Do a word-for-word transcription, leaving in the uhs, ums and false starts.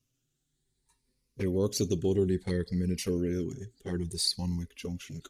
It works at the Butterley Park Miniature Railway, part of the Swanwick Junction